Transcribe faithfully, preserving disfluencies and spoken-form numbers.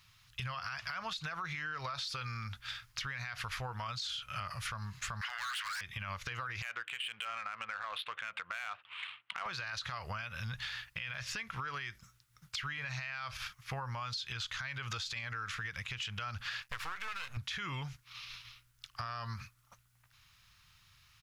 You know, I, I almost never hear less than three and a half or four months uh, from from homeowners. When I, you know, if they've already had their kitchen done and I'm in their house looking at their bath, I always ask how it went, and and I think really three and a half, four months is kind of the standard for getting a kitchen done. If we're doing it in two, um,